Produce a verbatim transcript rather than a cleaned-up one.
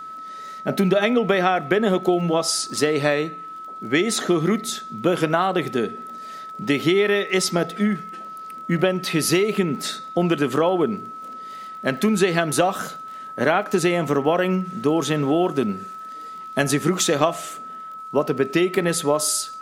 En toen de engel bij haar binnengekomen was, zei hij: Wees gegroet, begenadigde. De Heere is met u. U bent gezegend onder de vrouwen. En toen zij hem zag, raakte zij in verwarring door zijn woorden. En zij vroeg zich af wat de betekenis was